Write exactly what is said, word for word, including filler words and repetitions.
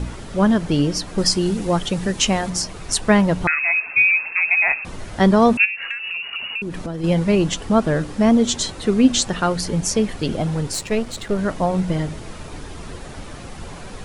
One of these, Pussy, watching her chance, sprang upon her, and all by the enraged mother, managed to reach the house in safety and went straight to her own bed.